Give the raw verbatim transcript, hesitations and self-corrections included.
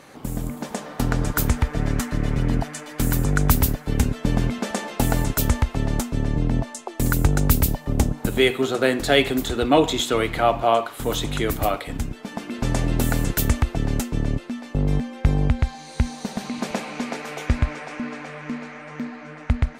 The vehicles are then taken to the multi-storey car park for secure parking.